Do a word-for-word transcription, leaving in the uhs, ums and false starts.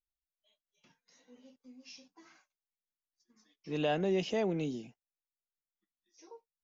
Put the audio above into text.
Di leɛnaya-k ɛawen-iyi.